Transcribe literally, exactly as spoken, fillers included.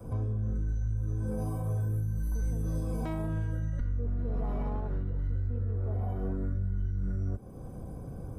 कुछ इसके अलावा किसी भी तरह